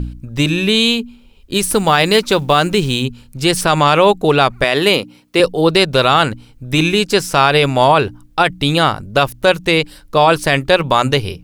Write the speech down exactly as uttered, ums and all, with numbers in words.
दिल्ली इस मायने च बंद ही जे समारोह् कोला पैह्‌लें ते ओह्‌दे दुरान दिल्ली च सारे मॉल, हट्टियां, दफ्तर ते कॉल सेंटर बंद हे।